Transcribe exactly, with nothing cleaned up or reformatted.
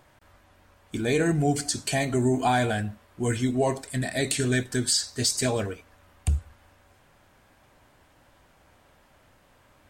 He later moved to Kangaroo Island, where he worked in a eucalyptus distillery.